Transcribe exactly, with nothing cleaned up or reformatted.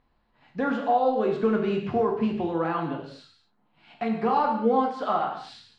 There's always going to be poor people around us. And God wants us